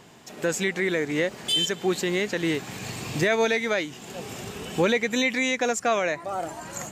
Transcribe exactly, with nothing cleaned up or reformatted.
दस लीटर की लग रही है, इनसे पूछेंगे। चलिए जय बोलेगी भाई, बोले कितनी लीटर ये कलश कावड़ है?